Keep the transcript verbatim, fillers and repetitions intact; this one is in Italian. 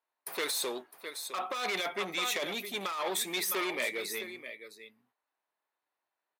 Appare in appendice a Mickey Mouse Mystery Magazine.